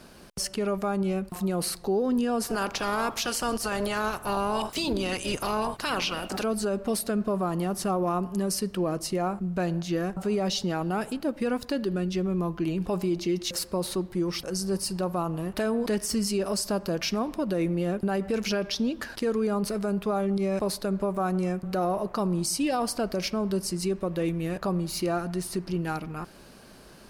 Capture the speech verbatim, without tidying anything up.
Skierowanie wniosku nie oznacza przesądzenia o winie i o karze. W drodze postępowania cała sytuacja będzie wyjaśniana i dopiero wtedy będziemy mogli powiedzieć w sposób już zdecydowany. Tę decyzję ostateczną podejmie najpierw rzecznik, kierując ewentualnie postępowanie do komisji, a ostateczną decyzję podejmie komisja dyscyplinarna.